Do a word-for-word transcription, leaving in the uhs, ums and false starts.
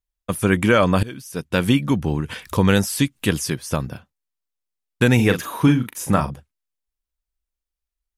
För det gröna huset där Viggo bor kommer en cykel susande. Den är helt sjukt snabb.